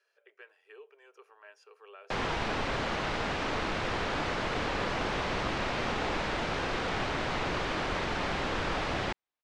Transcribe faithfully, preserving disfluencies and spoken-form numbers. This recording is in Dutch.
Ik ben heel benieuwd of er mensen over luisteren.